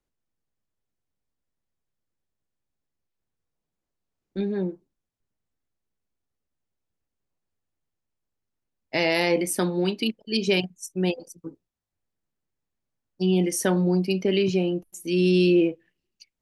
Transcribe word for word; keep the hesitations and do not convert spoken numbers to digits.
Uhum. É, eles são muito inteligentes mesmo. Sim, eles são muito inteligentes e